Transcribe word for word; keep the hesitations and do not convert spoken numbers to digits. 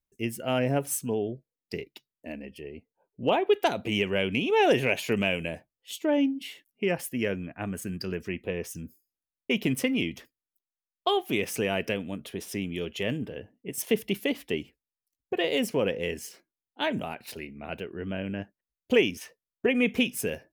is I have small dick energy. Why would that be your own email address, Ramona? Strange, he asked the young Amazon delivery person. He continued, obviously I don't want to assume your gender. It's fifty-fifty. But it is what it is. I'm not actually mad at Ramona. Please, bring me pizza